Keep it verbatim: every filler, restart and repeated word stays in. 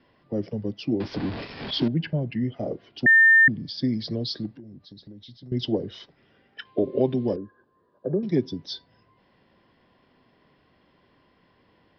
wife number two or three. So which mouth do you have to say he's not sleeping with his legitimate wife or other wife? I don't get it.